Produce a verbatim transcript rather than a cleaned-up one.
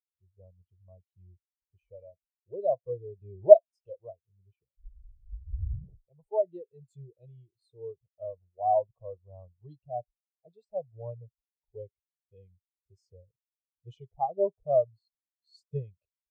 is done, which is my cue to shut up. Without further ado, let's get right into the show. And before I get into any sort of wild card round recap, I just have one quick thing to say. The Chicago Cubs stink